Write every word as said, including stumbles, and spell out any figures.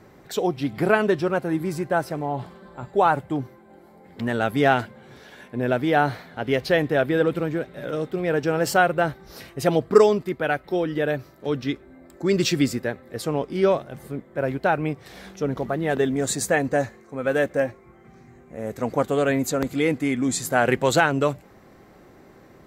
Oggi grande giornata di visita, siamo a Quartu, nella via, nella via adiacente alla via dell'autonomia regionale sarda, e siamo pronti per accogliere oggi quindici visite, e sono io, per aiutarmi, sono in compagnia del mio assistente. Come vedete, eh, tra un quarto d'ora iniziano i clienti, lui si sta riposando.